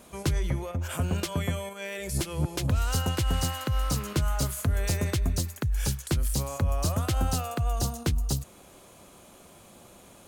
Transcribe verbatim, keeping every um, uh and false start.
where you are. I know you're waiting, so I'm not afraid to fall.